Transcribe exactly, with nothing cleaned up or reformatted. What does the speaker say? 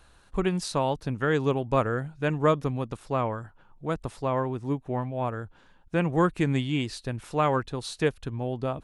Put in salt and very little butter, then rub them with the flour. Wet the flour with lukewarm water. Then work in the yeast and flour till stiff to mold up.